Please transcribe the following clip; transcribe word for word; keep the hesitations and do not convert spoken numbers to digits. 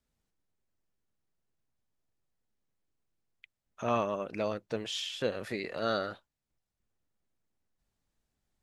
اه، لو انت مش في اه